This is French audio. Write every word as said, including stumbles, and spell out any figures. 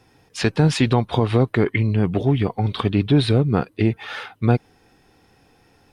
Cet incident provoque une brouille entre les deux hommes et McClellan.